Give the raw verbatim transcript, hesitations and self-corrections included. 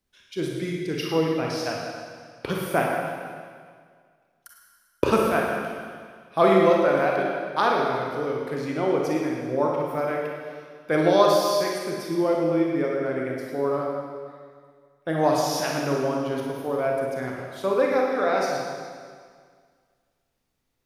just beat Detroit by seven. Pathetic. Pathetic. How you let that happen? I don't have a clue, because you know what's even more pathetic? They lost six to two, I believe, the other night against Florida. They lost seven to one just before that to Tampa. So they got their asses